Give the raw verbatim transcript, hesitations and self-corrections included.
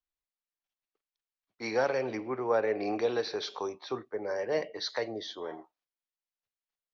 Bigarren liburuaren ingelesezko itzulpena ere eskaini zuen.